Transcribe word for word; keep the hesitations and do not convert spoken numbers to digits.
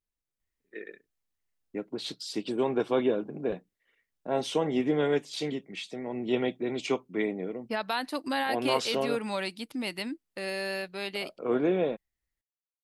E, yaklaşık sekiz on defa geldim de en son Yedi Mehmet için gitmiştim. Onun yemeklerini çok beğeniyorum. Ya ben çok merak Ondan e- sonra ediyorum, oraya gitmedim. Ee, böyle öyle mi?